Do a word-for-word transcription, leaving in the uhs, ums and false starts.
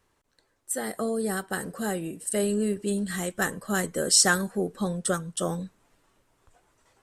在欧亚板块与菲律宾海板块的相互碰撞中